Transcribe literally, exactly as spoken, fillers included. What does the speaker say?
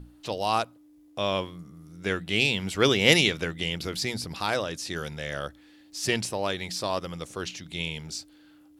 a lot of their games, really any of their games. I've seen some highlights here and there since the Lightning saw them in the first two games